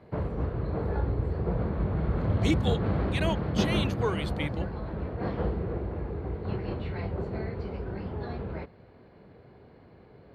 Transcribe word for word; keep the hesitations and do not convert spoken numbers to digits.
People, you know, change worries people. You can transfer to the Green Line branch.